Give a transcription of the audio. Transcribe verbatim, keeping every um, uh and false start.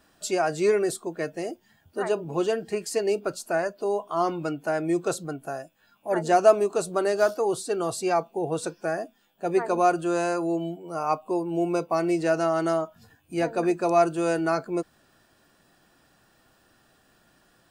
अजीर्ण इसको कहते हैं। तो जब भोजन ठीक से नहीं पचता है तो आम बनता है, म्यूकस बनता है, और ज्यादा म्यूकस बनेगा तो उससे नौसिया आपको हो सकता है। कभी कभार जो है वो आपको मुंह में पानी ज्यादा आना, या कभी कभार जो है नाक में